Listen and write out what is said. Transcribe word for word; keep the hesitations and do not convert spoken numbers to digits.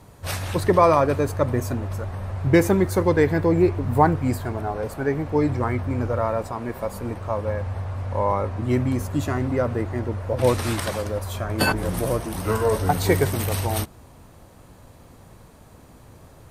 उसके बाद आ जाता है इसका बेसन मिक्सर। बेसन मिक्सर को देखें तो ये वन पीस में बना हुआ है, इसमें देखें कोई जॉइंट नहीं नज़र आ रहा, सामने फेसल लिखा हुआ है, और ये भी इसकी शाइन भी आप देखें तो बहुत ही ज़बरदस्त शाइन है, बहुत ही अच्छे किस्म का फोम।